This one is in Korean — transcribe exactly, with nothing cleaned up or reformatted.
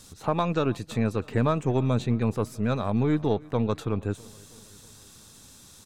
사망자를 지칭해서 걔만 조금만 신경 썼으면 아무 일도 없던 것처럼 됐